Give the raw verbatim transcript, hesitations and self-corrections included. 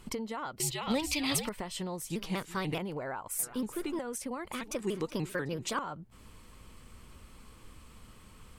LinkedIn Jobs. Jobs. LinkedIn has professionals you can't find anywhere else, including those who aren't actively looking for a new job,